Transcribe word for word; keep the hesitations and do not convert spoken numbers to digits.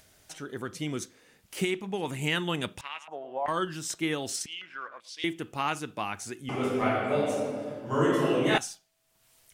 if our team was capable of handling a possible large-scale seizure of safe deposit boxes at U S private vaults. Murray told him yes.